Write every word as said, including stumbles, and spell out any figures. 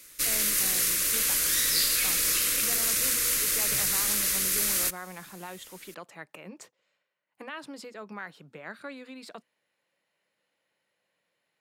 En um, heel vaak van. Ik ben dan ook heel benieuwd of jij de ervaringen van de jongeren waar we naar gaan luisteren, of je dat herkent. En naast me zit ook Maartje Berger, juridisch adviseur.